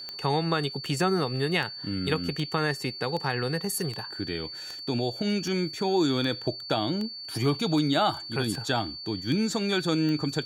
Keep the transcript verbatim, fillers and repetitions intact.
경험만 있고 비전은 없느냐 음. 이렇게 비판할 수 있다고 반론을 했습니다. 그래요. 또 뭐 홍준표 의원의 복당 두려울 게 뭐 있냐 이런 그렇죠. 입장. 또 윤석열 전 검찰